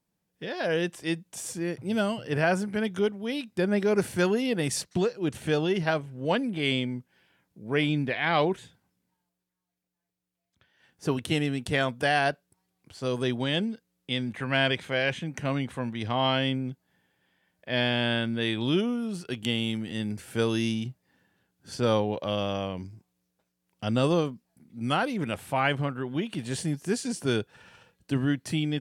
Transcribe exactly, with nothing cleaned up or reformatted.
Yeah, it's it's it, you know, it hasn't been a good week. Then they go to Philly and they split with Philly, have one game rained out. So we can't even count that. So they win in dramatic fashion, coming from behind, and they lose a game in Philly. So um, another, not even a five hundred week. It just seems this is the the routine